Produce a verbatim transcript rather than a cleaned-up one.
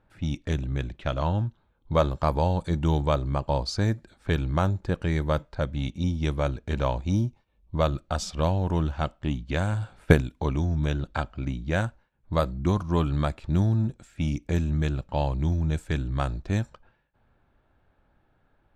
فی علم الکلام و القواعد و المقاصد فی المنطق و الطبیعی و الالهی و الاسرار الحقیه فی العلوم العقلیه و الدر المکنون فی علم القانون فی المنطق